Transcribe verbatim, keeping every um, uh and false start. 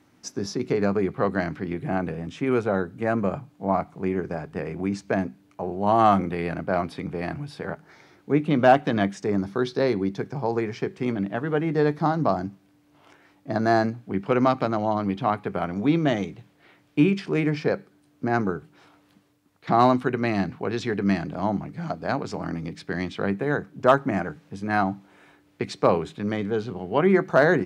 It's the C K W program for Uganda, and she was our Gemba walk leader that day. We spent a long day in a bouncing van with Sarah. We came back the next day, and the first day we took the whole leadership team and everybody did a Kanban, and then we put them up on the wall and we talked about them. We made each leadership member column for demand. What is your demand? Oh my God, that was a learning experience right there. Dark matter is now exposed and made visible. What are your priorities?